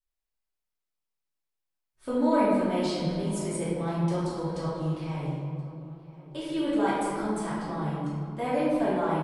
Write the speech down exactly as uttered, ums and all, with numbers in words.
For more information, please visit mind dot org dot U K. If you would like to contact Mind, their info line